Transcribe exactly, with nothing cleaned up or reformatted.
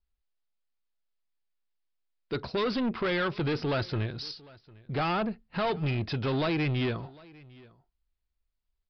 The closing prayer for this lesson is, God, help me to delight in you.